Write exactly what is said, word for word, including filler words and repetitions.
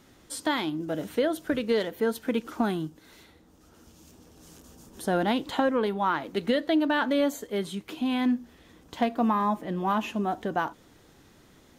stain, but it feels pretty good. It feels pretty clean. So it ain't totally white. The good thing about this is you can take them off and wash them up to about